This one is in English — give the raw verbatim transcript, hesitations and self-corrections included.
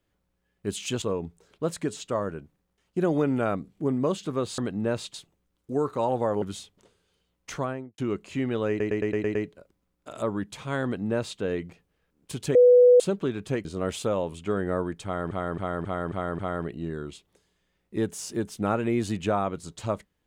It's just so, let's get started. You know, when um, when most of us at Nest work all of our lives trying to accumulate a retirement nest egg to take, simply to take in ourselves during our retirement, retirement, retirement, retirement years, it's it's not an easy job. It's a tough.